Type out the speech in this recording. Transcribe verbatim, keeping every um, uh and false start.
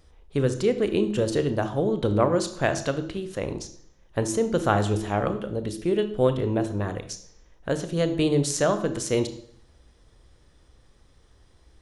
He was deeply interested in the whole dolorous quest of the tea things, and sympathized with Harold on the disputed point in mathematics, as if he had been himself at the same